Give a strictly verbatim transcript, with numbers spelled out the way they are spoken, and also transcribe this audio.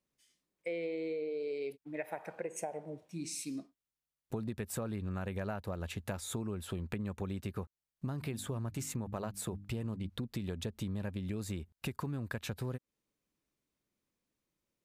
e me l'ha fatto apprezzare moltissimo. Poldi Pezzoli non ha regalato alla città solo il suo impegno politico, ma anche il suo amatissimo palazzo pieno di tutti gli oggetti meravigliosi che, come un cacciatore,